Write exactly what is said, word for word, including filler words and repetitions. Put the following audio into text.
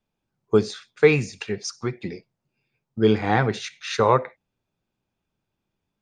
whose face drifts quickly, will have a short